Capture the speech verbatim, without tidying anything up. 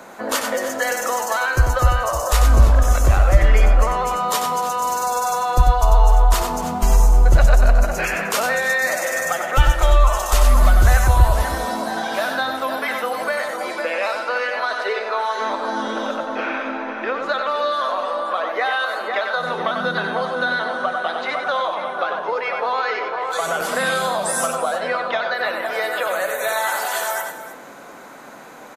Es el comando, Macabélico. Oye, para el flaco, para el Memo, que andan zumbi zumbi y pegando el machingo. Y un saludo para Jan, que anda zumbando en el Mustang, para el Panchito, para el Booty Boy, para Alfredo, para el Cuadrillo que anda en el Piecho, verga.